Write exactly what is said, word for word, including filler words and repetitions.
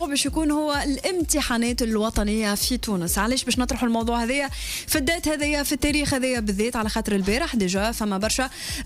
باش يكون هو الامتحانات الوطنيه في تونس. علاش باش نطرحوا الموضوع هذايا في الدات هذايا في التاريخ هذايا بالذات؟ على خاطر البارح ديجا فما برشا